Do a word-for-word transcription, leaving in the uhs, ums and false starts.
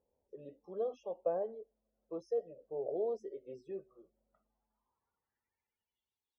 Les poulains champagne possèdent une peau rose et des yeux bleus.